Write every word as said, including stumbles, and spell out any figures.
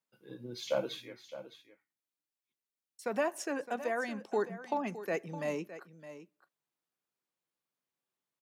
in the stratosphere. Stratosphere. So that's a, so a, that's very, a, important a very important point that you make. That you make.